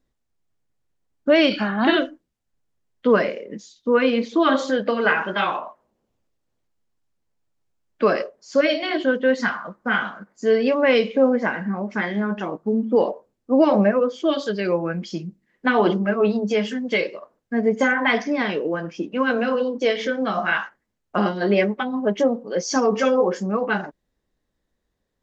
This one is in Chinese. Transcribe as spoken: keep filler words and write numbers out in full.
所以就啊，对，所以硕士都拿不到。对，所以那个时候就想算了，只因为最后想一想，我反正要找工作，如果我没有硕士这个文凭，那我就没有应届生这个，那在加拿大尽量有问题，因为没有应届生的话，呃，联邦和政府的校招我是没有办法。